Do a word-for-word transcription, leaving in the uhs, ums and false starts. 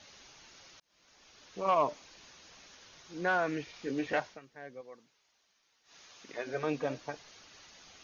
اه. لا، مش مش احسن حاجة برضه. يعني زمان كان حق.